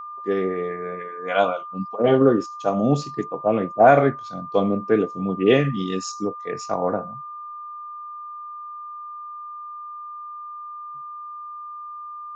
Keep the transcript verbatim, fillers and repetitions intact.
que era de algún pueblo y escuchaba música y tocaba la guitarra y pues eventualmente le fue muy bien y es lo que es ahora, ¿no?